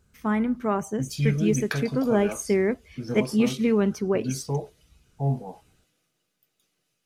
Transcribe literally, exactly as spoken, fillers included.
refining process produced a triple-like syrup that usually went to waste.